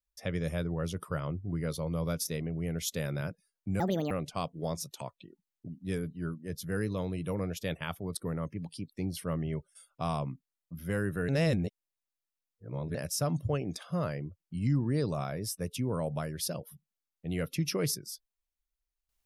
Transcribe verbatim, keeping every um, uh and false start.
heavy the head that wears a crown. We guys all know that statement. We understand that. Nobody when you're on top wants to talk to you. You're, you're, it's very lonely. You don't understand half of what's going on. People keep things from you. Um, very, very. And then you know, at some point in time, you realize that you are all by yourself and you have two choices.